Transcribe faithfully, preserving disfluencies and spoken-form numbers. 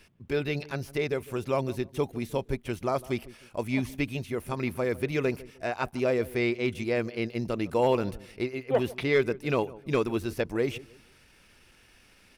building and stay there for as long as it took. We saw pictures last week of you speaking to your family via video link uh, at the I F A A G M in, in Donegal, and it, it yes. was clear that, you know, you know, there was a separation.